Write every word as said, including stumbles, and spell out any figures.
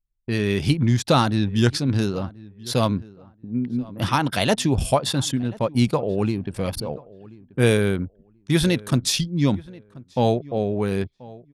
øh, helt nystartede virksomheder, som har en relativt høj sandsynlighed for ikke at overleve det første år. Øh, det er jo sådan et kontinuum, og, og, øh,